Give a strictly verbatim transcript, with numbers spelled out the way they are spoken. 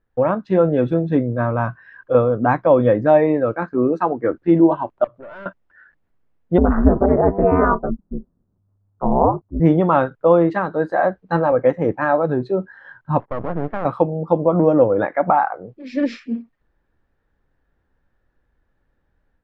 lắm, chia nhiều chương trình nào là, ờ, đá cầu, nhảy dây rồi các thứ, xong một kiểu thi đua học tập nữa. Nhưng mà có, thì nhưng mà tôi chắc là tôi sẽ tham gia vào cái thể thao các thứ chứ học tập các thứ chắc là không không có đua nổi lại các bạn.